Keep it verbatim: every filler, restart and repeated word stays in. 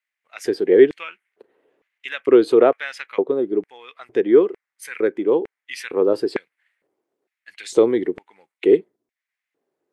asesoría virtual. Y la profesora apenas acabó con el grupo anterior, se retiró y cerró la sesión. Entonces todo mi grupo como, ¿qué?